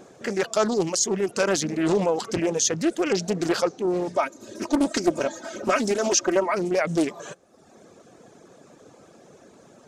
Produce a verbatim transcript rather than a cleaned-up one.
اللي قالوه مسؤولين الترجي اللي هما وقت اللي انا شديت ولا جديد اللي خلطوه بعد الكل كذب. ما عندي لا مشكله مع الملاعبين.